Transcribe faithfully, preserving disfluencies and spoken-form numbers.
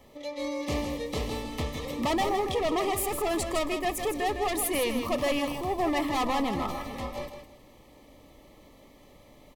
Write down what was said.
منم اون که به ما حس کنجکاوی داد که بپرسیم خدای خوب و مهربان ما.